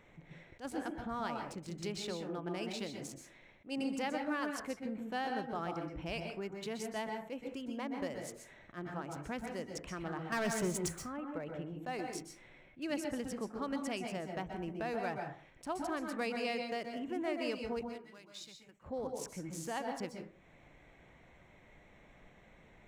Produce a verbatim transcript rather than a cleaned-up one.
doesn't apply to judicial nominations, meaning Democrats could confirm a Biden pick with just their fifty members and Vice President Kamala Harris's tie-breaking vote. U S political commentator Bethany Bowra told Times Radio that even though the appointment won't shift the court's conservative